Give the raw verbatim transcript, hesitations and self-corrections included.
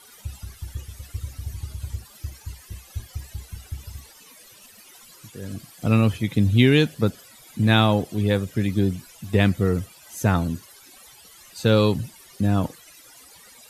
I don't know if you can hear it, but now we have a pretty good damper sound. So now